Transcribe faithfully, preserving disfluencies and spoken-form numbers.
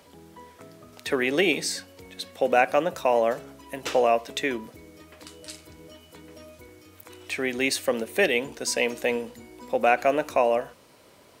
To release, just pull back on the collar and pull out the tube. To release from the fitting, the same thing, pull back on the collar